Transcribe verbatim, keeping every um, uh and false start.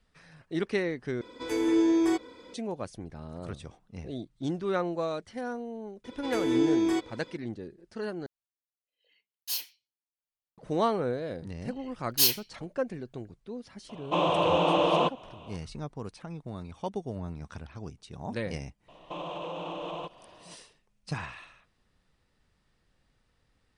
이렇게 그 친 것 같습니다. 그렇죠. 예. 이 인도양과 태양 태평양을 잇는 바닷길을 이제 틀어잡는 공항을 네. 태국을 가기 위해서 잠깐 들렸던 곳도 사실은 싱가포르. 예, 싱가포르 창이 공항이 허브 공항 역할을 하고 있죠. 네. 예. 자,